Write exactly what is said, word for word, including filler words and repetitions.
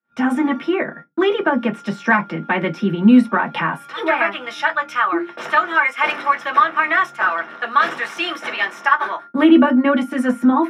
doesn't appear. Ladybug gets distracted by the T V news broadcast. Redirecting the Shuttlet Tower. Stoneheart is heading towards the Montparnasse Tower. The monster seems to be unstoppable. Ladybug notices a small